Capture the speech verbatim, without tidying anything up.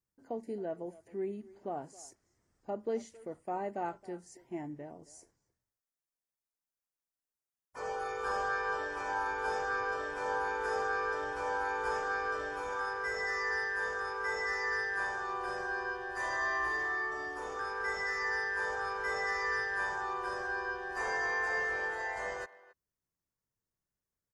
Difficulty level three plus, published for five octaves handbells.